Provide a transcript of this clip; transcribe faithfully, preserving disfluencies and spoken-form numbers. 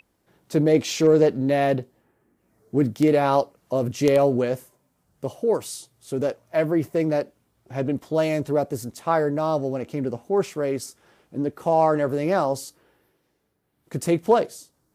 to make sure that Ned would get out of jail with the horse, so that everything that had been planned throughout this entire novel when it came to the horse race and the car and everything else could take place.